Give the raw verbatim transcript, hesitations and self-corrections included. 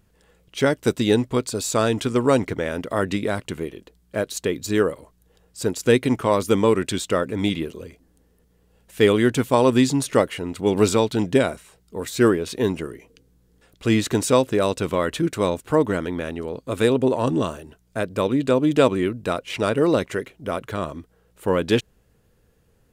Check that the inputs assigned to the run command are deactivated at state zero, since they can cause the motor to start immediately. Failure to follow these instructions will result in death or serious injury. Please consult the Altivar two twelve programming manual available online at w w w dot schneider electric dot com for additional